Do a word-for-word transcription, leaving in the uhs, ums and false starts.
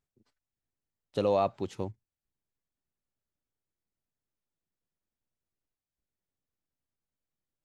चलो आप पूछो।